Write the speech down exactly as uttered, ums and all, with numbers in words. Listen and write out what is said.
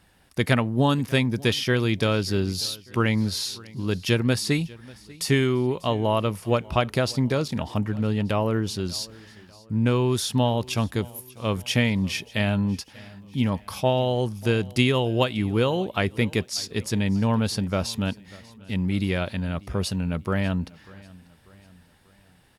The kind of one thing that this surely does is brings legitimacy to a lot of what podcasting does. You know, one hundred million dollars is no small chunk of, of change. And, you know, call the deal what you will. I think it's it's an enormous investment in media and in a person and a brand.